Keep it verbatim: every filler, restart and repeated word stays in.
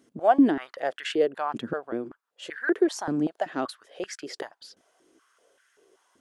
One night, after she had gone to her room, she heard her son leave the house with hasty steps.